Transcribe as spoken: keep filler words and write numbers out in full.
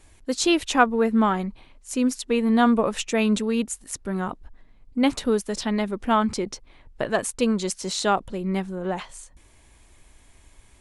The chief trouble with mine seems to be the number of strange weeds that spring up, nettles that I never planted, but that sting just as sharply nevertheless.